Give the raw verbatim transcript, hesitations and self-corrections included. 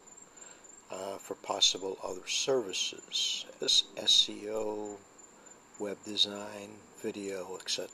uh, for possible other services, as S E O, web design, video, et cetera.